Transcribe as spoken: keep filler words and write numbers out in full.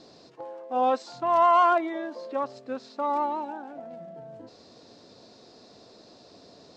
A sigh is just a sigh.